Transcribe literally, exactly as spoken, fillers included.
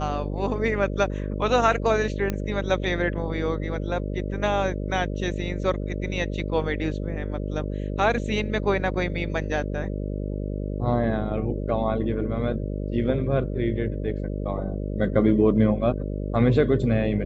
हाँ वो भी मतलब, वो तो हर कॉलेज स्टूडेंट्स की मतलब फेवरेट मूवी होगी। मतलब कितना इतना अच्छे सीन्स और कितनी अच्छी कॉमेडी उसमें है, मतलब हर सीन में कोई ना कोई मीम बन जाता है। हाँ यार वो कमाल की फिल्म है। मैं जीवन भर थ्री इडियट्स देख सकता हूँ यार, मैं कभी बोर नहीं होऊंगा, हमेशा कुछ नया ही